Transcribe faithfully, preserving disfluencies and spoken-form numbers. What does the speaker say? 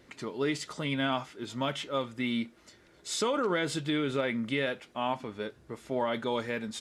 to at least clean off as much of the soda residue as I can get off of it before I go ahead and